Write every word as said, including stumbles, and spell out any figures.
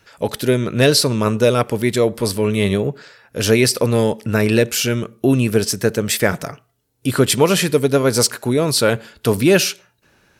o którym Nelson Mandela powiedział po zwolnieniu, że jest ono najlepszym uniwersytetem świata. I choć może się to wydawać zaskakujące, to wiesz,